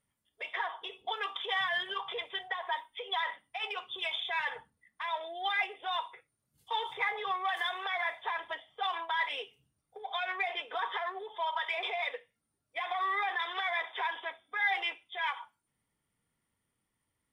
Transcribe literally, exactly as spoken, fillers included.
Because if you can't look into that a thing as education and wise up, how can you run a marathon for somebody who already got a roof over their head? You're going to run a marathon for furniture.